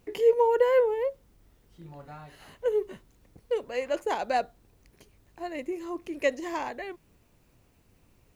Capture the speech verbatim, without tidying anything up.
คีโมได้ไหมคีโมได้หนูไปรักษาแบบอะไรที่เขากินกัญชาได้